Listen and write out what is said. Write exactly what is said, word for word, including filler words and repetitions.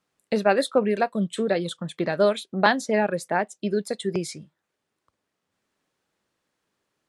Es va descobrir la conjura i els conspiradors van ser arrestats i duts a judici.